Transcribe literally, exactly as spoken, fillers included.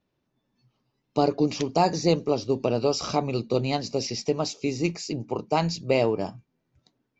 Per consultar exemples d'operadors hamiltonians de sistemes físics importants, veure: